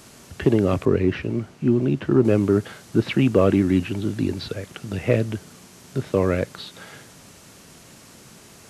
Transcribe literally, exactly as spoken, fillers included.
pinning operation, you will need to remember the three body regions of the insect: the head, the thorax,